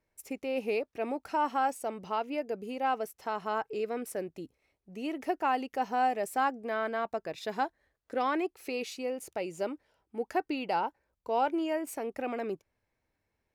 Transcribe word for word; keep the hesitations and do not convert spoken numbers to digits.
स्थितेः प्रमुखाः सम्भाव्यगभीरावस्थाः एवं सन्ति दीर्घकालिकः रसाज्ञानापकर्षः, क्रानिक् फेशियल् स्पैज़म्, मुखपीडा, कोर्नियल् संक्रमणमिति।